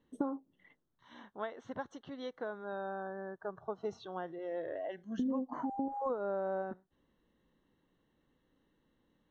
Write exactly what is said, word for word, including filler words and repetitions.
Ça. Ouais, c'est particulier comme, heu, comme profession. Elle est elle bouge Mmh. beaucoup, heu